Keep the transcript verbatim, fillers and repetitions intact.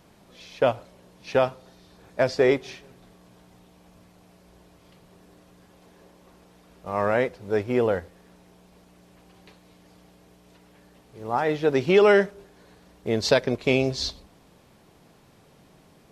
Sh, sh, S H. All right, the healer. Elijah the healer in Second Kings